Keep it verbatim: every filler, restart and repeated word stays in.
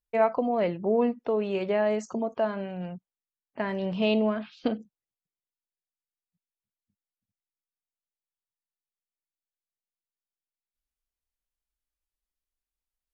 lleva como del bulto y ella es como tan, tan ingenua.